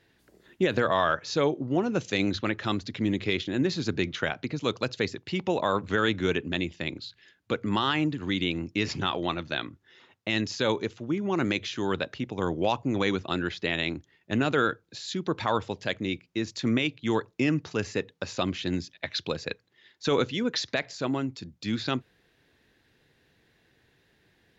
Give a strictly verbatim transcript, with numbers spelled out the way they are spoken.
Yeah, there are. So one of the things when it comes to communication, and this is a big trap, because look, let's face it, people are very good at many things, but mind reading is not one of them. And so if we want to make sure that people are walking away with understanding, another super powerful technique is to make your implicit assumptions explicit. So if you expect someone to do something